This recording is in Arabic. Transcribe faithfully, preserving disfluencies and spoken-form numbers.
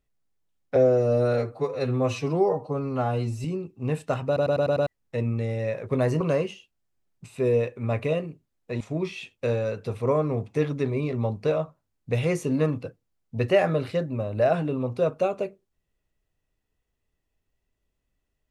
آه ك- المشروع كنا عايزين نفتح بقى ان كنا عايزين نعيش في مكان يفوش آه طفران، وبتخدم ايه المنطقة، بحيث ان انت بتعمل خدمة لأهل المنطقة بتاعتك.